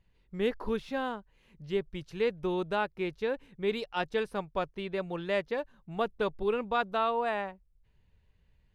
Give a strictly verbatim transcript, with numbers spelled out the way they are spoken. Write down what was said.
में खुश आं जे पिछले दो द्हाकें च मेरी अचल संपत्ति दे मुल्लै च म्हत्तवपूर्ण बाद्धा होआ ऐ।